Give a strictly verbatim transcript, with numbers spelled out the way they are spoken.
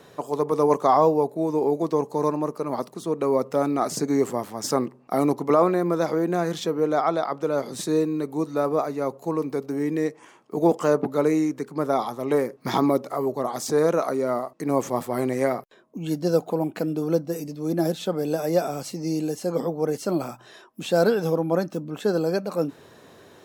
qodobada warka caawa kuwada ugu door koron markan waxaad ku soo dhawaataan asiga faahfaahsan aynu ku bilawnay madaxweynaha Hirshabelle Cali Cabdullaahi Xuseen Guudlaaba ayaa kulan dadweyne ugu qayb galay degmada Cadale Maxamed Abuukar Caseer ayaa inoo faahfaahinaya ujeedada kulankan dawladda ee dadweynaha Hirshabelle ayaa ah sidii la isaga xog wareysan lahaa mashaariicda horumarinta bulshada laga dhaqan